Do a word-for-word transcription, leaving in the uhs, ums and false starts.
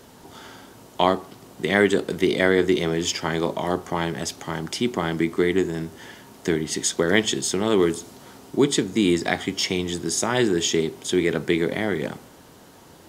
r the area the area of the image triangle r prime s prime t prime be greater than thirty-six square inches. So in other words, which of these actually changes the size of the shape so we get a bigger area?